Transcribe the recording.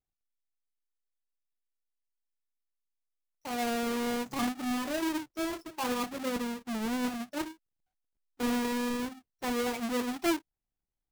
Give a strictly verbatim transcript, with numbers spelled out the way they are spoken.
Kalau tahun kemarin itu setelah aku dari tahun itu hmm, kayak game tuh